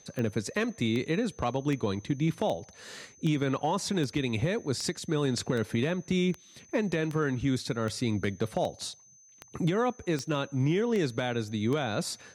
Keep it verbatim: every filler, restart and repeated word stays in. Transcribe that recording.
And if it's empty, it is probably going to default. Even Austin is getting hit with six million square feet empty, and Denver and Houston are seeing big defaults. Europe is not nearly as bad as the U S.